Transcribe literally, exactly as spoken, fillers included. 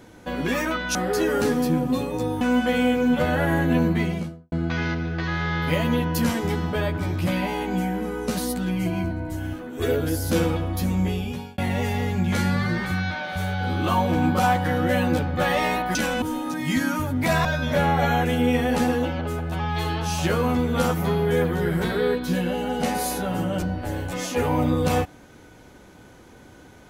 Little to being learning me. Can you turn your back and can you sleep? Well, it's up to me and you. The lone biker and the banker. You've got a guardian, showing love forever hurting, son. Showing love.